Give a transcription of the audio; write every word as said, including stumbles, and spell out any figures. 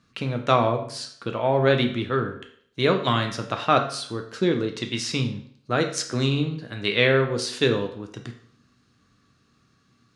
King of Dogs, could already be heard. The outlines of the huts were clearly to be seen. Lights gleamed and the air was filled with the